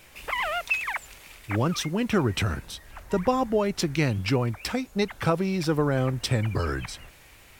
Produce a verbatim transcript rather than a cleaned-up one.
Once winter returns, the bobwhites again join tight-knit coveys of around ten birds.